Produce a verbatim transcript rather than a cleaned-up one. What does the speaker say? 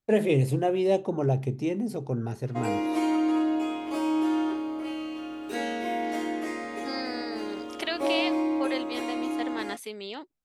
¿Prefieres una vida como la que tienes o con más hermanos? Mm, creo que por el bien de mis hermanas y mío,